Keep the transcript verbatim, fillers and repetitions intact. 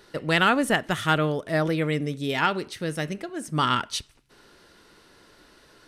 When I was at the huddle earlier in the year, which was, I think it was March,